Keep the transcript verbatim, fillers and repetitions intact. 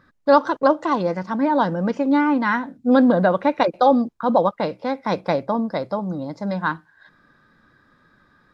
แล้ว ค แล้วไก่อะจะทำให้อร่อยมันไม่ใช่ง่ายนะ มันเหมือนแบบว่าแค่ไก่ต้ม เขาบอกว่าไก่ แค่ไก่ ไก่ต้ม ไก่ต้ม อย่างเงี้ย ใช่ไหมคะ?